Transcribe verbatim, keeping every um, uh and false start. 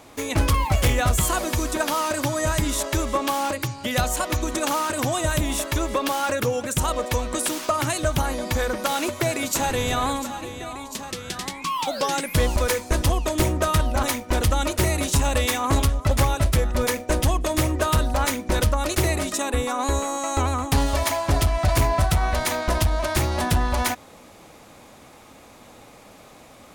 गया सब कुछ हार होया इश्क बमार, गया सब कुछ हार होया इश्क बमार। रोग सब तो कसूता है लवाई फिरदा नी तेरी शरेआम, बाल पेपर ते फोटो मुंडा लाई करदा नी तेरी शरेआम, बाल पेपर ते फोटो मुंडा लाई करदा नी तेरी शरेआम।